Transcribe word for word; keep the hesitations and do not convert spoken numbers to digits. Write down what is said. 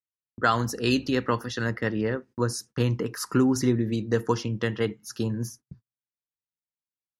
Brown's eight-year professional career was spent exclusively with the Washington Redskins.